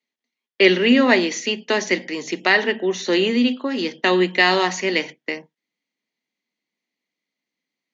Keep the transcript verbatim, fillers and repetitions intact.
El río Vallecito es el principal recurso hídrico y está ubicado hacia el este.